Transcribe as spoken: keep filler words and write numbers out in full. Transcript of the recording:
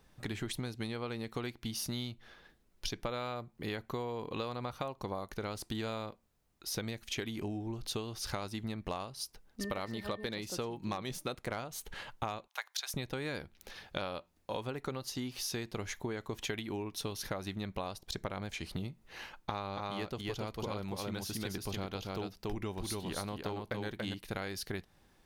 Když už jsme zmiňovali několik písní, připadá jako Leona Machálková, která zpívá Jsem jak včelí úl, co schází v něm plást, správní chlapi nejsou, mám je snad krást, a tak přesně to je. O Velikonocích si trošku jako včelí úl, co schází v něm plást, připadáme všichni a je to v pořádku, ale musíme, musíme se s tím vypořádat tou budovostí, ano, tou energií, která je skrytá